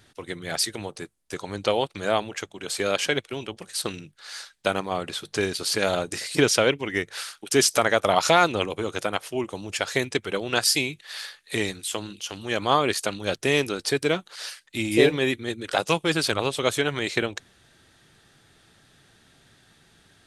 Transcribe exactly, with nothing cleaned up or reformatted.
Porque me, así como te, te comento a vos, me daba mucha curiosidad allá y les pregunto, ¿por qué son tan amables ustedes? O sea, quiero saber porque ustedes están acá trabajando, los veo que están a full con mucha gente, pero aún así eh, son, son muy amables, están muy atentos, etcétera. Y él Sí. me, di- me- me- las dos veces, en las dos ocasiones me dijeron